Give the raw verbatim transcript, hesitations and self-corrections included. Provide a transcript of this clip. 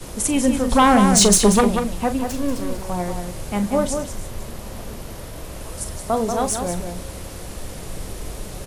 The season for flowering is just beginning. Heavy teams are required, and horses, as well as elsewhere.